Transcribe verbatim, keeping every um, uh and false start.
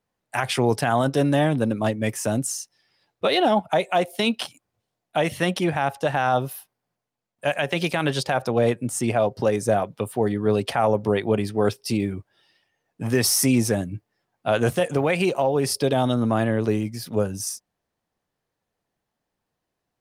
actual talent in there, then it might make sense. But, you know, I, I think I think you have to have I think you kind of just have to wait and see how it plays out before you really calibrate what he's worth to you this season. Uh, the th- the way he always stood out in the minor leagues was